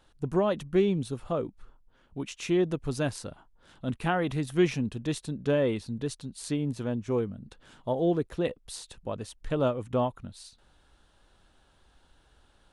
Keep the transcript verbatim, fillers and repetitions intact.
The bright beams of hope, which cheered the possessor and carried his vision to distant days and distant scenes of enjoyment, are all eclipsed by this pillar of darkness.